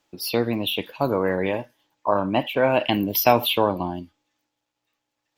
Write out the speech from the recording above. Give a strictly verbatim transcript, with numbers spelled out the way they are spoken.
Serving the Chicago area are Metra and the South Shore Line.